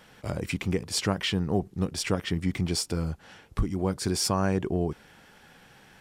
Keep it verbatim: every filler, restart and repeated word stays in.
Uh, if you can get a distraction, or not distraction, if you can just uh, put your work to the side, or